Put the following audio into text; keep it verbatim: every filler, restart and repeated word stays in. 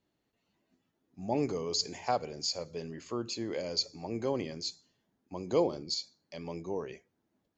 Mungo's inhabitants have been referred to as Mungonians, Mungoans and Mungori.